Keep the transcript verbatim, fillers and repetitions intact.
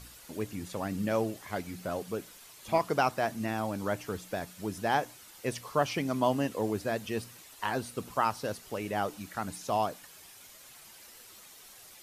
with you, so I know how you felt. But talk about that now in retrospect. Was that as crushing a moment, or was that just as the process played out, you kind of saw it?